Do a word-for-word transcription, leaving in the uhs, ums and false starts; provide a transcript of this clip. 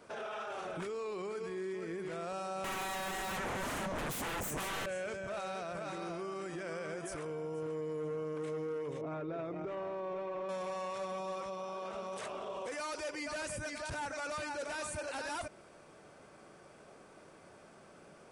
پهلوی تو علم دار یاد بی دست کربلایی به دست ادب